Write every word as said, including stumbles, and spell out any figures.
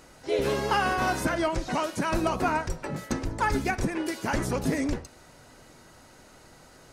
As a young culture lover, I'm getting the kind of thing.